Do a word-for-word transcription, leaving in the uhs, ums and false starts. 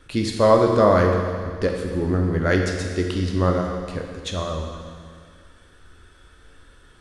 Dickie's father died. A Deptford woman related to Dickie's mother kept the child.